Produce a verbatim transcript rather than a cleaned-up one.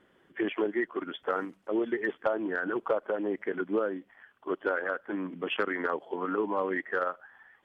پێشمەرگەی کوردستان ئەوە لە ئێستانیا لەو کاتانەی کە لە دوای کۆتایهاتن بە شەڕی ناوخۆ لەو ماوەی کە